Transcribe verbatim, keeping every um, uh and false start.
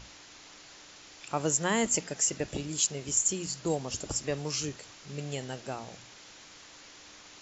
А вы знаете, как себя прилично вести из дома, чтобы себя мужик мне нагал?